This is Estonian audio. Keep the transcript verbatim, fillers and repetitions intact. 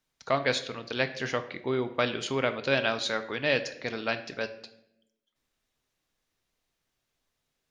Kangestunud elektrišoki kuju palju suurema tõenäosusega kui need, kellele anti vett.